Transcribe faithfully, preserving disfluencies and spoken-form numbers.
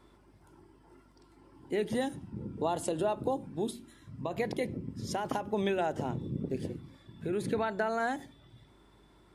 एक ये वार सेल जो आपको बूस्ट बकेट के साथ आपको मिल रहा था, देखिए। फिर उसके बाद डालना है